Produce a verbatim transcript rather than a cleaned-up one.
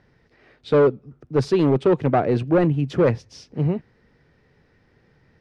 So the scene we're talking about is when he twists. Mm-hmm.